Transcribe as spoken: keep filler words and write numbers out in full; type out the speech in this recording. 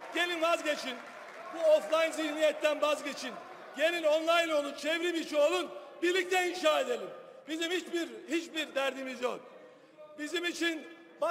Gelin vazgeçin. Bu offline zihniyetten vazgeçin. Gelin online olun, çevrim içi olun. Birlikte inşa edelim. Bizim hiçbir hiçbir derdimiz yok. Bizim için